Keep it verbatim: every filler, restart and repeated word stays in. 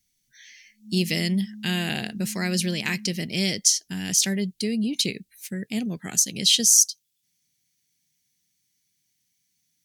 even uh, before I was really active in it, I uh, started doing YouTube for Animal Crossing. It's just,